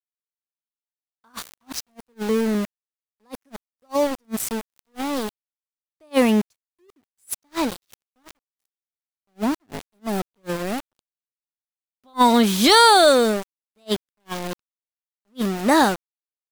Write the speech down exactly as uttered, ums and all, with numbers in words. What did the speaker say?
A hotter balloon, like a golden silk tray, bearing two stylish frogs, one in a parade. Bonjour, they cried. We love